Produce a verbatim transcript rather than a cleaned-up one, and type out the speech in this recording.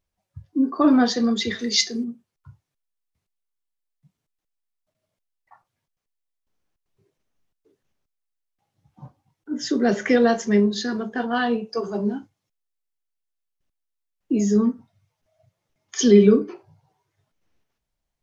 עם כל מה שממשיך להשתנות. אז שוב להזכיר לעצמנו שהמטרה היא תובנה, איזון, צלילות,